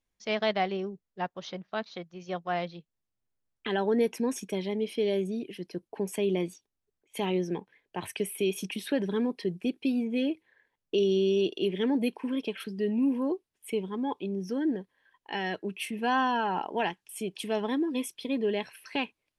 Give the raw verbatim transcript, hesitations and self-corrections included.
J'essaierai d'aller où la prochaine fois que je désire voyager? Alors honnêtement, si t'as jamais fait l'Asie, je te conseille l'Asie. Sérieusement. Parce que c'est si tu souhaites vraiment te dépayser et, et vraiment découvrir quelque chose de nouveau, c'est vraiment une zone euh, où tu vas, voilà, c'est- tu vas vraiment respirer de l'air frais.